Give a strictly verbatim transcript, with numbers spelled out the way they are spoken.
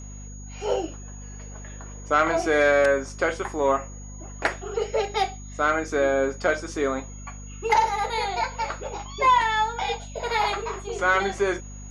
Simon says, touch the floor. Simon says, touch the ceiling. No, I can't. Simon says,